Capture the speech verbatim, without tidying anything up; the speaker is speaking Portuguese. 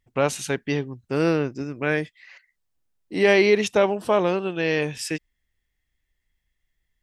praça sai perguntando, tudo mais. E aí eles estavam falando, né?